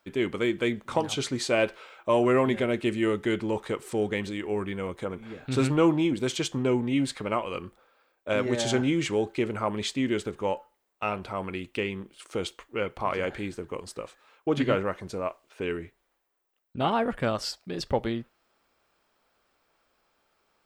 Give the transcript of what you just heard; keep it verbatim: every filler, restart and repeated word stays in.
they do, but they, they consciously no. said, oh, we're only yeah. going to give you a good look at four games that you already know are coming. Yeah. So mm-hmm. there's no news. There's just no news coming out of them, uh, yeah. which is unusual given how many studios they've got and how many game first uh, party yeah. I Ps they've got and stuff. What do you mm-hmm. guys reckon to that theory? No, I reckon that's, it's probably